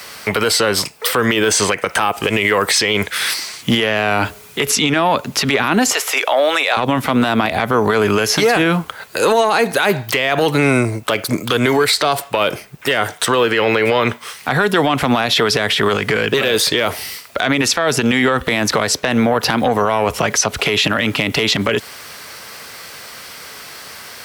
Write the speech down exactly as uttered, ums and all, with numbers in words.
but this is, for me, this is like the top of the New York scene. Yeah. It's, you know, to be honest, it's the only album from them I ever really listened yeah. to. Well, I I dabbled in like the newer stuff, but yeah, it's really the only one. I heard their one from last year was actually really good. It is, yeah. I mean, as far as the New York bands go, I spend more time overall with like Suffocation or Incantation, but it's